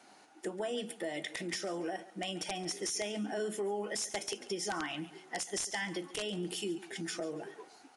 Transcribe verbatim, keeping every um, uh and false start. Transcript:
The Wavebird controller maintains the same overall aesthetic design as the standard GameCube controller.